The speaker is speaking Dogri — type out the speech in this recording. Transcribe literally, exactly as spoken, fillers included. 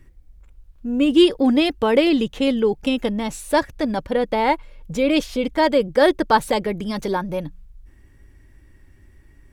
मिगी उ'नें पढ़े लिखे लोकें कन्नै सख्त नफरत ऐ जेह्ड़े शिड़का दे गलत पास्सै गड्डियां चलांदे न।